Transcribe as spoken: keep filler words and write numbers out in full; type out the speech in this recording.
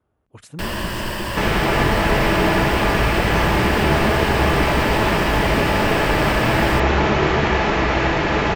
What's the matter?